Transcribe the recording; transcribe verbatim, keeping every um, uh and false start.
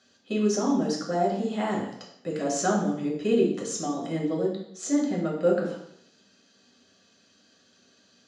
He was almost glad he had it, because some one who pitied the small invalid sent him a book of